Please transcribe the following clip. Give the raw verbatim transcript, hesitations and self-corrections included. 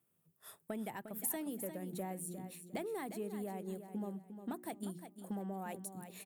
wanda aka fi sani da Don Jazzy, ɗan Najeriya ne kuma makaɗi kuma mawaƙi.